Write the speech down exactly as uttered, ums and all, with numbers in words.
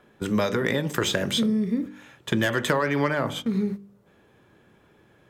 his mother and for Samson, mm-hmm. to never tell anyone else. Mm-hmm.